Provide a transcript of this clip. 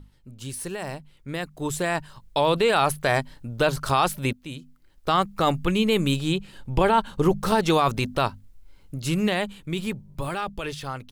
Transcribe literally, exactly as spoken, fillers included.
जिसलै में कुसै औह्दे आस्तै दरखास्त दित्ती तां कंपनी ने मिगी बड़ा रुक्खा जवाब दित्ता जि'न्नै मिगी बड़ा परेशान कीता।